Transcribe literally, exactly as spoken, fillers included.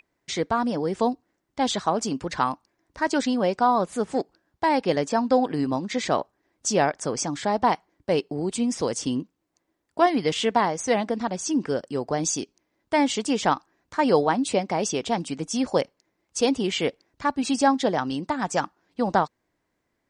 是八面威风，但是好景不长，他就是因为高傲自负，败给了江东吕蒙之手，继而走向衰败，被吴军所擒。关羽的失败虽然跟他的性格有关系，但实际上他有完全改写战局的机会，前提是他必须将这两名大将用到